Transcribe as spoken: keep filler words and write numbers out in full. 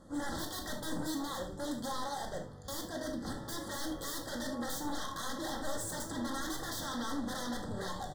नतीजा परिणाम कुल ग्यारह अदद, एक अदद भट्टी फैन, एक अदद मशीना आदि अवैध शस्त्र बनाने का सामान बरामद हुआ है।